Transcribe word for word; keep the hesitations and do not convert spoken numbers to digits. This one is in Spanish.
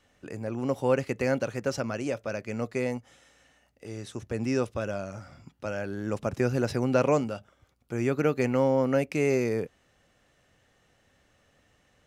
en algunos jugadores que tengan tarjetas amarillas para que no queden eh, suspendidos para, para los partidos de la segunda ronda. Pero yo creo que no, no hay que